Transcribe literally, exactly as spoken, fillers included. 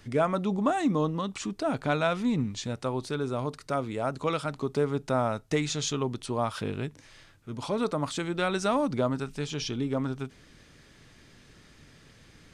גם הדוגמה היא מאוד מאוד פשוטה, קל להבין שאתה רוצה לזהות כתב יד, כל אחד כותב את התשע שלו בצורה אחרת, ובכל זאת המחשב יודע לזהות גם את התשע שלי, גם את התשע...